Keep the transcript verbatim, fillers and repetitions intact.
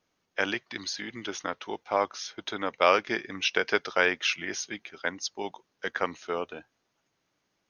Er liegt im Süden des Naturparks Hüttener Berge im Städtedreieck Schleswig, Rendsburg, Eckernförde.